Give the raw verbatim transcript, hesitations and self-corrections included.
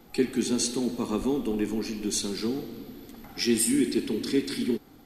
Quelques instants auparavant, dans l'évangile de saint Jean, Jésus était entré triomphant.